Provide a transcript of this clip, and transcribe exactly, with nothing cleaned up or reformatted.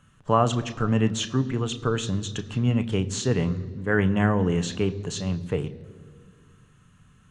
Clause which permitted scrupulous persons to communicate sitting very narrowly escaped the same fate.